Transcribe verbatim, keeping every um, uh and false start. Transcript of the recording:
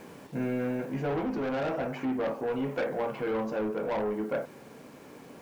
Mm, if you're going to another country but only pack one carry-on size bag, what will you pack?